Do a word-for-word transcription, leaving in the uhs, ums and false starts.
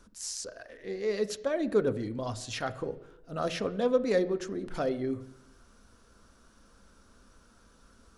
It's, it's very good of you, Master Shackle, and I shall never be able to repay you.